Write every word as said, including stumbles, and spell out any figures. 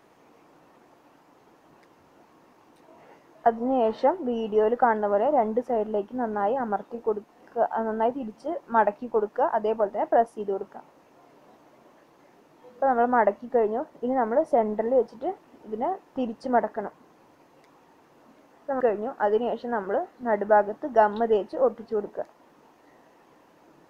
അതിനുശേഷം വീഡിയോയിൽ കാണുന്ന പോലെ രണ്ട് സൈഡിലേക്ക് നന്നായി അമർത്തി കൊടുക്കുക, നന്നായി തിരിച്ച് മടക്കി കൊടുക്കുക. അതേപോലെ തന്നെ പ്രസ് ചെയ്ത് കൊടുക്കുക. ഇപ്പോൾ നമ്മൾ മടക്കി കഴിഞ്ഞു. ഇനി നമ്മൾ സെൻറ്ററിൽ വെച്ചിട്ട് ഇതിനെ തിരിച്ച് മടക്കണം. കഴിഞ്ഞു. അതിനുശേഷം നമ്മൾ നടുഭാഗത്ത് ഗമ്മ് തേച്ച് ഒട്ടിച്ചു കൊടുക്കുക.